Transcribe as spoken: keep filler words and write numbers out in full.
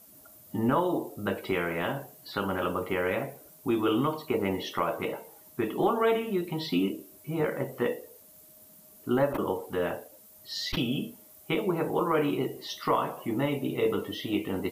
no bacteria, Salmonella bacteria, we will not get any stripe here. But already you can see here at the level of the C, here we have already a stripe. You may be able to see it in this